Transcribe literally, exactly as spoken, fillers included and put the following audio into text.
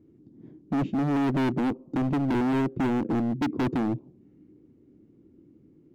National Library board, Tanjung Balai Pier and Big Hotel.